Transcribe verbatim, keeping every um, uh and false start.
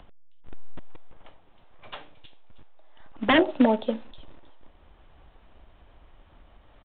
бон смоки.